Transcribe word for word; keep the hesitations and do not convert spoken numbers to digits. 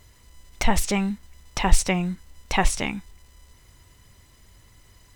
Testing, testing, testing.